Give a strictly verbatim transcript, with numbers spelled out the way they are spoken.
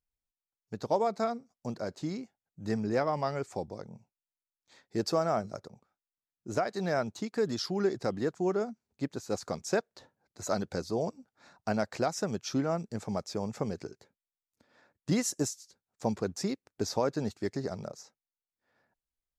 Mit Robotern und I T dem Lehrermangel vorbeugen. Hierzu eine Einleitung. Seit in der Antike die Schule etabliert wurde, gibt es das Konzept, dass eine Person einer Klasse mit Schülern Informationen vermittelt. Dies ist vom Prinzip bis heute nicht wirklich anders.